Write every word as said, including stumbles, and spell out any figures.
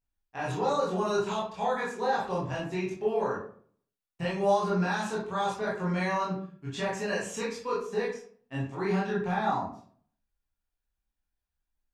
as well as one of the top targets left on Penn State's board. Tengwall is a massive prospect from Maryland who checks in at six foot six and three hundred pounds.